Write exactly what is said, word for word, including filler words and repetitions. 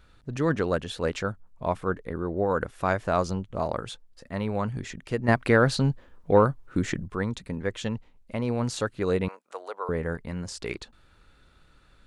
The Georgia legislature offered a reward of five thousand dollars to anyone who should kidnap Garrison or who should bring to conviction anyone circulating the Liberator in the state.